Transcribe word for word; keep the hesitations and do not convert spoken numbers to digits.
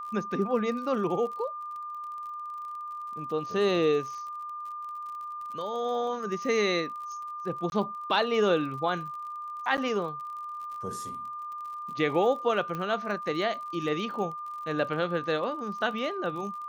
¿Me estoy volviendo loco? Entonces... No, dice... Se puso pálido el Juan. Pálido. Pues sí. Llegó por la persona de la ferretería y le dijo... La persona de la ferretería, oh, está bien, la veo un